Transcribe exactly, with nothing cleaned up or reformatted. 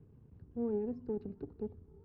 Ой, Аристотель, тук-тук.